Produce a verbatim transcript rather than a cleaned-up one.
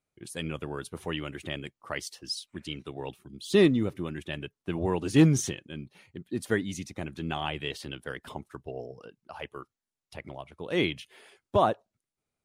In other words, before you understand that Christ has redeemed the world from sin, you have to understand that the world is in sin. And it, it's very easy to kind of deny this in a very comfortable, uh, hyper technological age. But